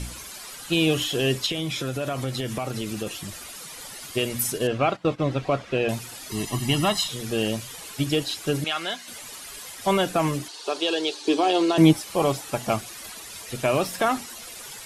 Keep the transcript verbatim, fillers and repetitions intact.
i już cień Shreddera będzie bardziej widoczny. Więc warto tę zakładkę odwiedzać, żeby widzieć te zmiany. One tam za wiele nie wpływają na nic, po prostu taka ciekawostka.